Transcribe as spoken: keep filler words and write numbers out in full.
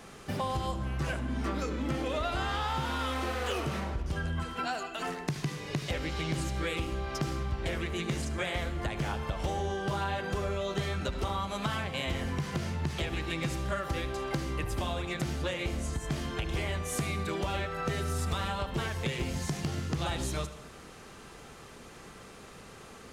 Everything is great, everything is grand. I got the whole wide world in the palm of my hand. Everything is perfect, it's falling into place. I can't seem to wipe this smile off my face. Life's no